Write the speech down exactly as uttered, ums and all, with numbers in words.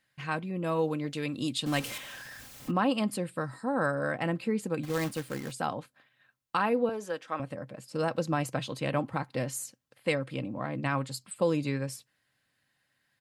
How do you know when you're doing each? And like my answer for her, and I'm curious about your answer for yourself. I was a trauma therapist, so that was my specialty. I don't practice therapy anymore. I now just fully do this